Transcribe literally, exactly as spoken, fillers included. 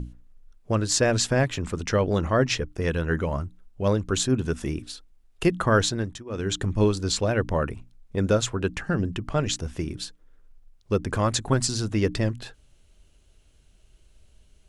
wanted satisfaction for the trouble and hardship they had undergone while in pursuit of the thieves. Kit Carson and two others composed this latter party, and thus were determined to punish the thieves, let the consequences of the attempt